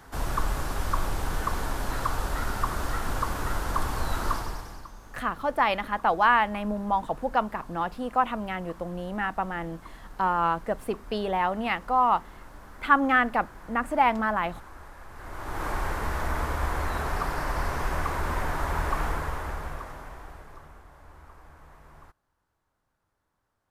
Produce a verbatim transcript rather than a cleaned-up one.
ค่ะเข้าใจนะคะแต่ว่าในมุมมองของผู้กำกับเนาะที่ก็ทำงานอยู่ตรงนี้มาประมาณ เอ่อ เกือบสิบปีแล้วเนี่ยก็ทำงานกับนักแสดงมาหลาย